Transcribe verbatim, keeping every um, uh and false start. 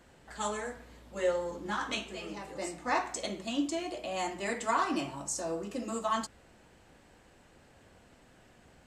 color will not make the They have been prepped and painted and they're dry now, so we can move on to